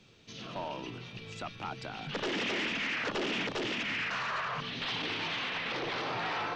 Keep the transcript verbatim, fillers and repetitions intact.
Called Zapata.